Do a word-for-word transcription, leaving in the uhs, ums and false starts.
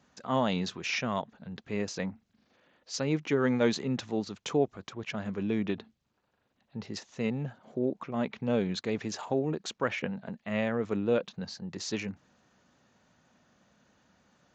eyes were sharp and piercing, save during those intervals of torpor to which I have alluded, and his thin, hawk-like nose gave his whole expression an air of alertness and decision.